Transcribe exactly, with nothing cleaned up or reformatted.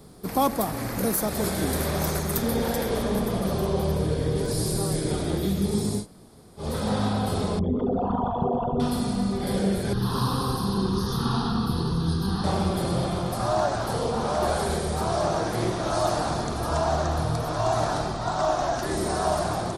El Papa reza por ti.